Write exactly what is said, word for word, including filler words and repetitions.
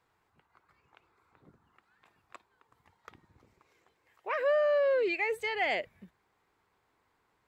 Wahoo! You guys did it!